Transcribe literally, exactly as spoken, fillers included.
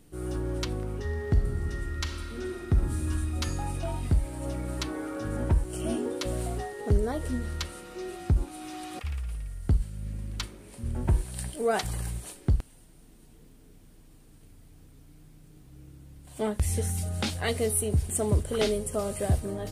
Okay, I'm liking it. Right. I can, just, I can see someone pulling into our driving like